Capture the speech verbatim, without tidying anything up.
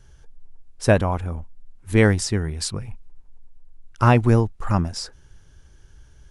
said Otto, very seriously. "I will promise."